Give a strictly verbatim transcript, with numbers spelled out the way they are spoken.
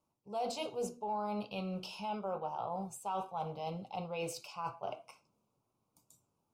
Leggett was born in Camberwell, South London, and raised Catholic.